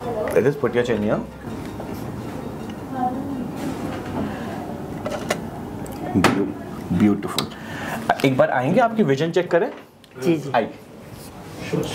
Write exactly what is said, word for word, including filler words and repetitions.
Let us put your chin here. Beautiful. एक बार आएंगे आपकी विजन चेक करें। जी जी आइए।